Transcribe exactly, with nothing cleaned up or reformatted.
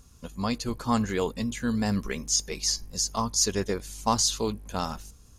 of mitochondrial intermembrane space is oxidative phospho uh,